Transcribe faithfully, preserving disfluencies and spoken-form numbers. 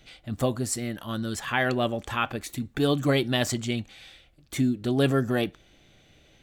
and focus in on those higher level topics to build great messaging, to deliver great